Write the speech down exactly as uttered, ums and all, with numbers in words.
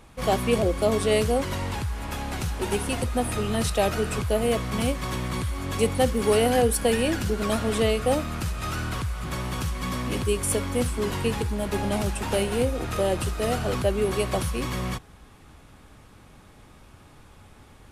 काफ़ी हल्का हो जाएगा। तो देखिए कितना फूलना स्टार्ट हो चुका है, अपने जितना भिगोया है उसका ये दुगना हो जाएगा। ये देख सकते हैं फूल के कितना दुगना हो चुका है, ये ऊपर आ चुका है, हल्का भी हो गया काफ़ी।